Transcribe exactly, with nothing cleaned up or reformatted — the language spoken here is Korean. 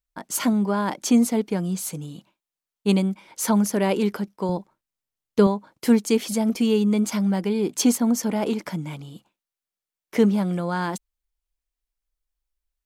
상과 진설병이 있으니 이는 성소라 일컫고 또 둘째 휘장 뒤에 있는 장막을 지성소라 일컫나니 금향로와